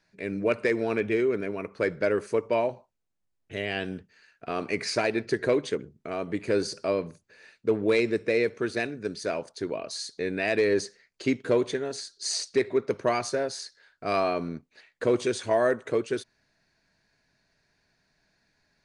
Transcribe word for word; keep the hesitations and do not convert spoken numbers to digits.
in what they want to do, and they want to play better football, and um, excited to coach them uh, because of the way that they have presented themselves to us. And that is keep coaching us, stick with the process, um, coach us hard, coach us